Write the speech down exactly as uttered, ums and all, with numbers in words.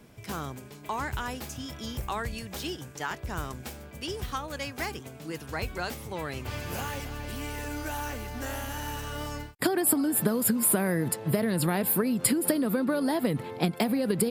com. R I T E R U G dot com. Be holiday ready with Right Rug Flooring. Right here, right now. COTA salutes those who served. Veterans Ride free Tuesday, November eleventh, and every other day